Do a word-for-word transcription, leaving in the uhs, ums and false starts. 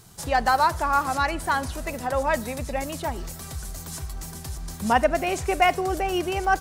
किया दावा, कहा हमारी सांस्कृतिक धरोहर जीवित रहनी चाहिए। मध्य प्रदेश के बैतूल में ईवीएम और